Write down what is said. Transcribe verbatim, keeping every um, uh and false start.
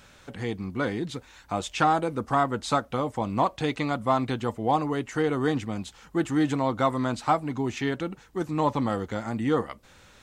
Hayden Blades has chided the private sector for not taking advantage of one-way trade arrangements which regional governments have negotiated with North America and Europe.